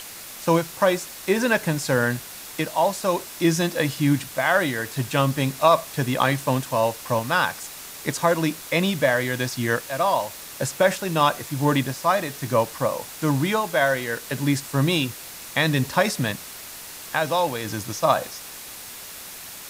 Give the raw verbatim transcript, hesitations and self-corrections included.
So if price isn't a concern, it also isn't a huge barrier to jumping up to the iPhone twelve Pro Max. It's hardly any barrier this year at all, especially not if you've already decided to go Pro. The real barrier, at least for me, and enticement, as always, is the size.